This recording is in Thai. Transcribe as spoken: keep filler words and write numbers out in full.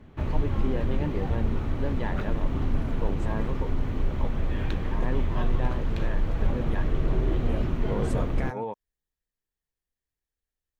เข้าไปเคลียร์ไม่งั้นเดี๋ยวมันเรื่องใหญ่แล้วแบบโครงการก็ตกตกหาลูกค้าไม่ได้ใช่ไหมเป็นเรื่องใหญ่ส่วนกลาง